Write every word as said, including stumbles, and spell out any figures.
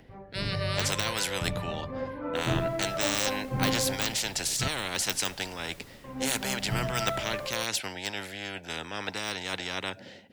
Mm-hmm. And so that was really cool. Um, and then I just mentioned to Sarah, I said something like, yeah, babe, do you remember in the podcast when we interviewed the mom and dad and yada yada?